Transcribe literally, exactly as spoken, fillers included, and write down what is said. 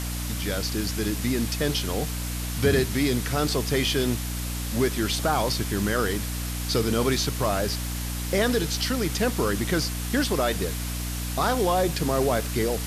suggest is that it be intentional, that it be in consultation with your spouse if you're married, so that nobody's surprised, and that it's truly temporary. Because here's what I did. I lied to my wife, Gail,